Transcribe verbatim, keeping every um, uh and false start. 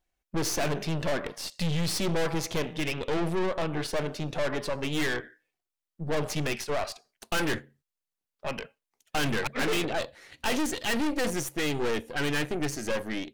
with seventeen targets. Do you see Marcus Kemp getting over or under seventeen targets on the year once he makes the roster? Under. Under. Under. I mean, I, I just, I think there's this thing with, I mean, I think this is every